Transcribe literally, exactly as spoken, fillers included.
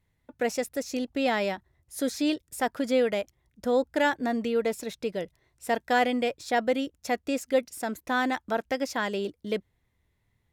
പ്രശസ്ത ശില്പിയായ സുശീൽ സഖുജയുടെ ധോക്ര നന്ദിയുടെ സൃഷ്ടികൾ സർക്കാരിന്റെ ശബരി ഛത്തീസ്ഗഡ് സംസ്ഥാന വർത്തകശാലയിൽ ലഭ്യമാണ്.